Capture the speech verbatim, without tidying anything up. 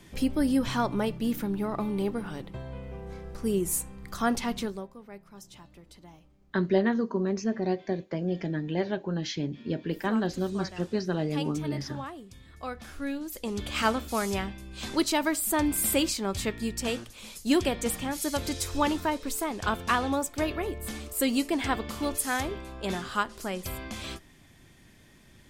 People you help might be from your own neighborhood. Please, contact your local Red Cross chapter today. Emplena documents de caràcter tècnic en anglès reconeixent i aplicant les normes pròpies de la llengua anglesa. Or cruise in California. Whichever sensational trip you take, you'll get discounts of up to twenty-five percent off Alamo's great rates, so you can have a cool time in a hot place.